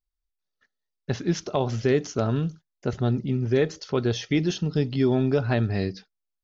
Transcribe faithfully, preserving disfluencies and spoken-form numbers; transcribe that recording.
Es ist auch seltsam, dass man ihn selbst vor der schwedischen Regierung geheim hält.